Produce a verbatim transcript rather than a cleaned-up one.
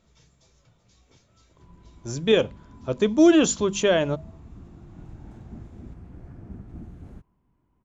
сбер а ты будешь случайно